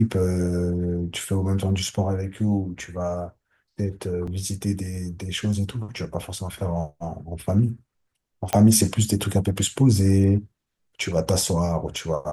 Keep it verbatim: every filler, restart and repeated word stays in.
type, euh, tu fais au même temps du sport avec eux ou tu vas peut-être euh, visiter des, des choses et tout, que tu vas pas forcément faire en, en- en famille. En famille, c'est plus des trucs un peu plus posés. Tu vas t'asseoir ou tu vas